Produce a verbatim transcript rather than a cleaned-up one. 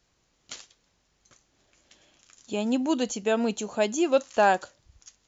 я не буду тебя мыть уходи вот так